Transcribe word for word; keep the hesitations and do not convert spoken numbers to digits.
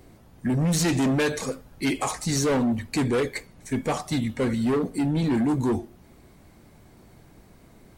Le Musée des maîtres et artisans du Québec fait partie du pavillon Émile Legault.